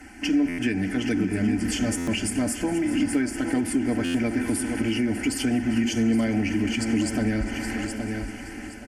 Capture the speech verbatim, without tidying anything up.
Czynną codziennie, każdego dnia między trzynastą a szesnastą i to jest taka usługa właśnie dla tych osób, które żyją w przestrzeni publicznej, nie mają możliwości skorzystania